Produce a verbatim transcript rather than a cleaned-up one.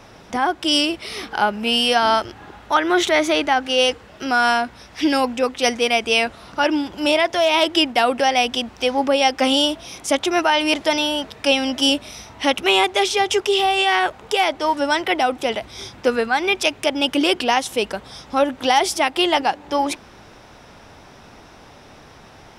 था कि अभी ऑलमोस्ट वैसे ही था कि एक नोक जोक चलती रहती है। और मेरा तो यह है कि डाउट वाला है कि देवू भैया कहीं सच में बालवीर तो नहीं, कहीं उनकी सच में याददाश्त जा चुकी है या क्या है। तो विवान का डाउट चल रहा है। तो विवान ने चेक करने के लिए ग्लास फेंका और ग्लास जाके लगा तो उस